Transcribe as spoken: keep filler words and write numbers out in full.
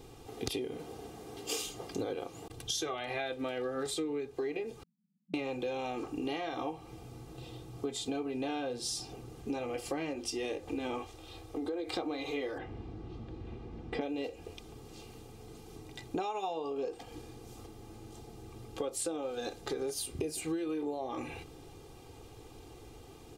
I do. No, I don't. So I had my rehearsal with Braden, and um, now, which nobody knows, none of my friends yet know, I'm gonna cut my hair. Cutting it. Not all of it, but some of it, because it's, it's really long.